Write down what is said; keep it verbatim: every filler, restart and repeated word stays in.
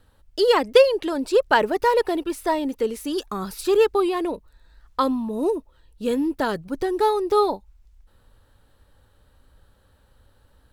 ఈ అద్దె ఇంట్లోంచి పర్వతాలు కనిపిస్తాయని తెలిసి ఆశ్చర్యపోయాను. అమ్మో, ఎంత అద్భుతంగా ఉందో!